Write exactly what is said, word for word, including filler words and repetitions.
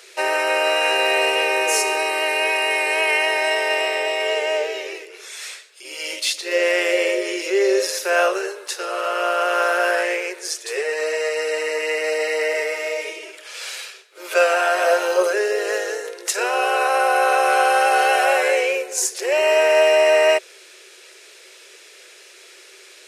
Each day is Valentine's Day. Valentine's Day.